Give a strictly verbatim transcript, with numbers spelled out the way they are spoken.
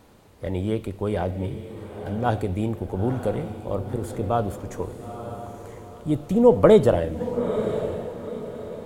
यानी ये कि कोई आदमी अल्लाह के दीन को कबूल करे और फिर उसके बाद उसको छोड़ दे। ये तीनों बड़े जराइम हैं।